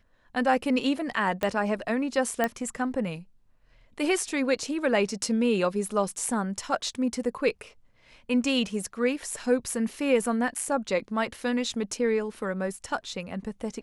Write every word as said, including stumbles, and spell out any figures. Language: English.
and I can even add that I have only just left his company. The history which he related to me of his lost son touched me to the quick. Indeed, his griefs, hopes, and fears on that subject might furnish material for a most touching and pathetic